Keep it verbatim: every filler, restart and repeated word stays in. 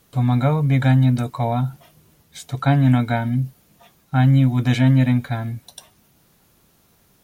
Pomagało bieganie dokoła, stukanie nogami, ani uderzenie rękami.